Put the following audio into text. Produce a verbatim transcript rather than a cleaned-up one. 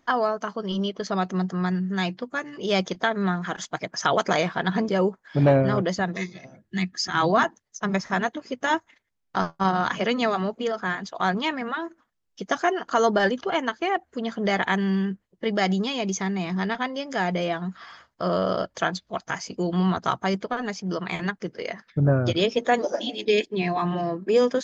Awal tahun ini tuh sama teman-teman. Nah itu kan ya kita memang harus pakai pesawat lah ya karena kan jauh. Nah Bener. udah sampai naik pesawat sampai sana tuh kita eh, akhirnya nyewa mobil kan. Soalnya memang kita kan kalau Bali tuh enaknya punya kendaraan pribadinya ya di sana ya karena kan dia nggak ada yang eh, transportasi umum atau apa itu kan masih belum enak gitu ya. Jadi Bener. ya kita ini deh nyewa mobil terus